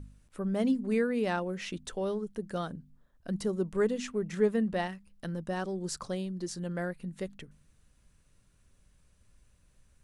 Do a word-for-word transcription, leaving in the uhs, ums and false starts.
For many weary hours she toiled at the gun, until the British were driven back and the battle was claimed as an American victory.